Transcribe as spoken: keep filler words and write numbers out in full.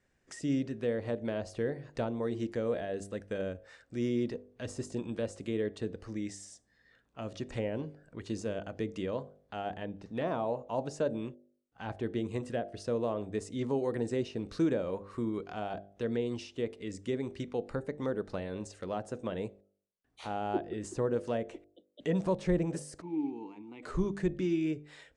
succeed their headmaster, Don Morihiko, as like the lead assistant investigator to the police of Japan, which is a, a big deal. Uh, and now, all of a sudden, after being hinted at for so long, this evil organization, Pluto, who uh, their main shtick is giving people perfect murder plans for lots of money, uh, is sort of like infiltrating the school, and like who could be